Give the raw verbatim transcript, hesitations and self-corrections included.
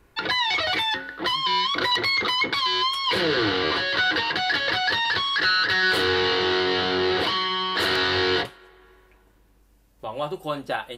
หวังว่าทุกคนจะ